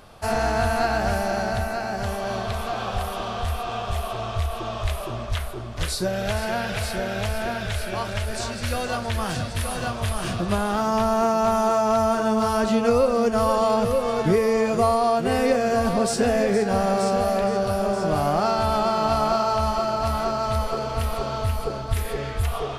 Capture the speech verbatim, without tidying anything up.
چیزی یادم اومد من مجنونم دیوانه حسینم